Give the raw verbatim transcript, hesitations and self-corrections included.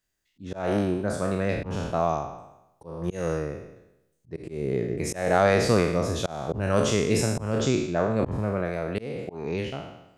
Y ya ahí una semana y media ya estaba con miedo de, de, que, de que sea grave eso. Y entonces ya una noche, esa misma noche, la única persona con la que hablé fue ella.